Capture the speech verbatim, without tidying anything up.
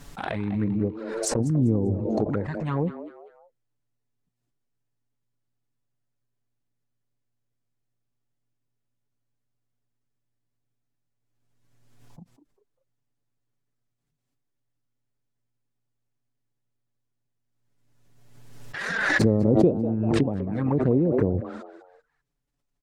Tại mình được sống nhiều cuộc đời khác nhau ấy. Giờ nói chuyện chụp ảnh em mới thấy là kiểu